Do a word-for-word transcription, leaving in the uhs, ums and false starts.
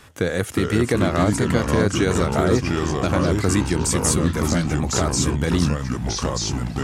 Der F D P-Generalsekretär Djerzaray nach einer Präsidiumssitzung der Freien Demokraten in Berlin.